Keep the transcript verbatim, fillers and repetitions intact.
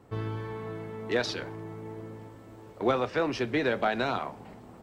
Yes, sir. Well, the film should be there by now.